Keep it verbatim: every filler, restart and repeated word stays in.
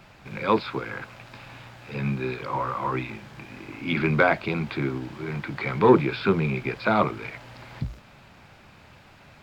elsewhere, in the, or, or even back into, into Cambodia, assuming he gets out of there.